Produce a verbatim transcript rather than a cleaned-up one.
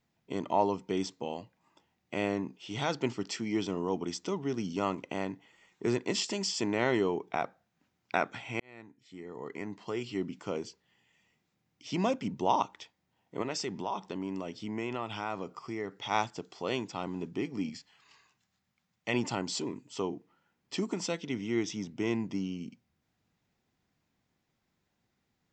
in all of baseball. And he has been for two years in a row, but he's still really young. And there's an interesting scenario at at hand here, or in play here, because he might be blocked. And when I say blocked, I mean like he may not have a clear path to playing time in the big leagues anytime soon. So two consecutive years he's been the